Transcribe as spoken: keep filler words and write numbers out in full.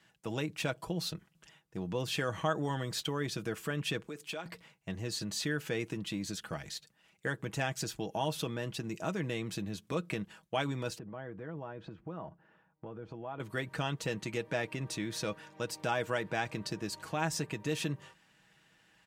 the late Chuck Colson. They will both share heartwarming stories of their friendship with Chuck and his sincere faith in Jesus Christ. Eric Metaxas will also mention the other names in his book and why we must admire their lives as well. Well, there's a lot of great content to get back into, so let's dive right back into this classic edition